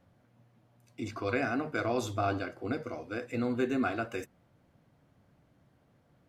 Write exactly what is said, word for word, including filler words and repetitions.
Il coreano però sbaglia alcune prove e non vede mai la testa.